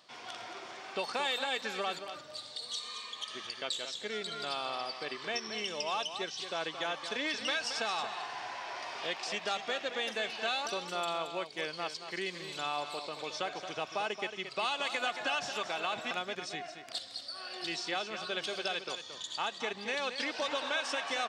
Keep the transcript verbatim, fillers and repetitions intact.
Το highlight της βραδιάς. Δείχνει κάποια screen να περιμένει. Ο Άτκερ σουτάρει για τρεις μέσα. εξήντα πέντε πενήντα επτά. Τον Walker ένα screen από τον Βολσάκοφ που θα πάρει και την μπάλα και θα φτάσει στο καλάθι. Αναμέτρηση. Πλησιάζουμε στο τελευταίο πεντάλεπτο. Άτκερ νέο τρίποντο μέσα και